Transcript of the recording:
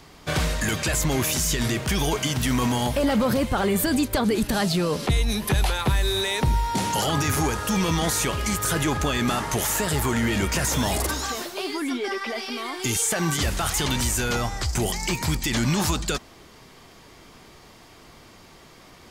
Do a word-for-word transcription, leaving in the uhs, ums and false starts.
Le classement officiel des plus gros hits du moment, élaboré par les auditeurs de Hit Radio. Rendez-vous à tout moment sur hitradio point m a pour faire évoluer le classement. Évoluer le classement. Et samedi à partir de dix heures pour écouter le nouveau top.